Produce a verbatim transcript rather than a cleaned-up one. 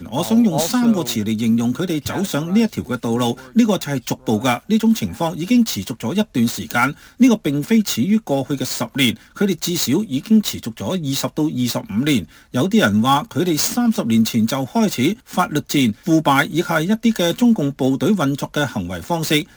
我想用三個詞嚟形容佢哋走上呢一條嘅道路，呢個就係逐步㗎。呢種情況已經持續咗一段時間，呢個並非始於過去嘅十年，佢哋至少已經持續咗二十到二十五年。有啲人話佢哋三十年前就開始法律戰、腐敗以及一啲嘅中共部隊運作嘅行為方式，